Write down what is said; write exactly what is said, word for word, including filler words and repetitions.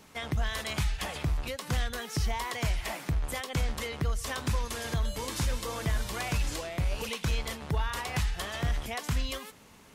땅판에 끝한 왕차례 땅을 흔들고 삼 분은 엄부 충분한 race 분위기는 wire Catch me on